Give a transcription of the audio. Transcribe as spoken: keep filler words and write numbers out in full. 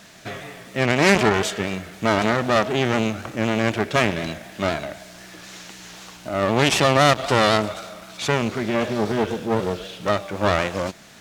in an interesting manner, but even in an entertaining manner. Uh, we shall not uh, soon forget your visit with us, Doctor White.